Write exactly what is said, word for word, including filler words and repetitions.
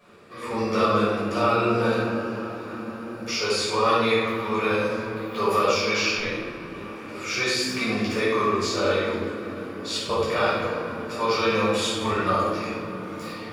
fundamentalne przesłanie, które towarzyszy wszystkim tego rodzaju spotkaniom, tworzeniom wspólnoty.